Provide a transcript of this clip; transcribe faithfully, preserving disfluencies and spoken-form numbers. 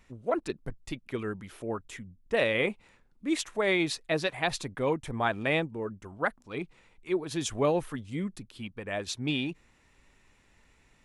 want it particular before today, leastways as it has to go to my landlord directly, it was as well for you to keep it as me.